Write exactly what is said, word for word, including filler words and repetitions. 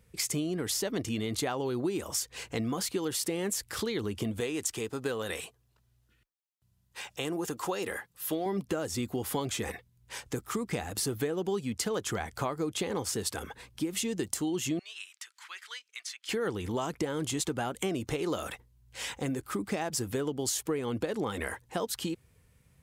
sixteen or seventeen inch alloy wheels, and muscular stance clearly convey its capability. And with Equator, form does equal function. The Crew Cab's available Utilitrack cargo channel system gives you the tools you need to quickly and securely lock down just about any payload. And the Crew Cab's available spray-on bed liner helps keep